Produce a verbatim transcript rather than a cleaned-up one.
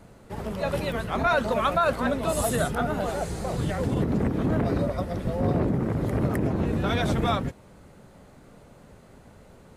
عمالكم عمالكم من دون الصياح. تعال يا شباب.